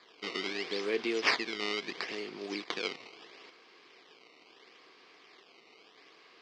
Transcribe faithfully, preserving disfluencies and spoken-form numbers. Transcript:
The radio signal became weaker.